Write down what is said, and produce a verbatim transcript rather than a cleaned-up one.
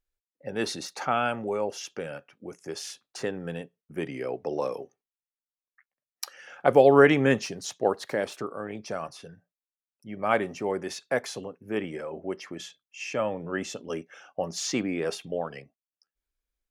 And this is time well spent with this ten minute video below. I've already mentioned sportscaster Ernie Johnson. You might enjoy this excellent video, which was shown recently on C B S Morning.